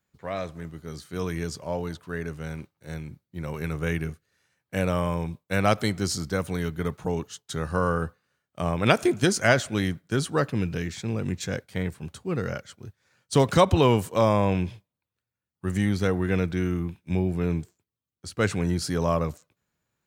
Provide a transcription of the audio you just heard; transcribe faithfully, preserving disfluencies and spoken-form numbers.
surprised me because Philly is always creative and and you know innovative, and um and I think this is definitely a good approach to her. Um, and I think this actually this recommendation, let me check, came from Twitter actually. So a couple of um, reviews that we're gonna do moving, especially when you see a lot of